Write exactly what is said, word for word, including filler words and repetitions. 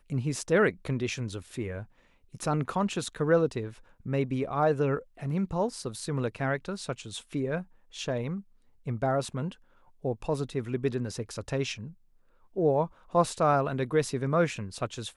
In hysteric conditions of fear, its unconscious correlative may be either an impulse of similar character, such as fear, shame, embarrassment, or positive libidinous excitation, or hostile and aggressive emotions such as